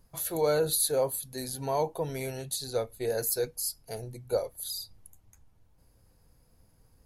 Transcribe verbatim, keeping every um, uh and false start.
Northwest of the small communities of Essex and Goffs.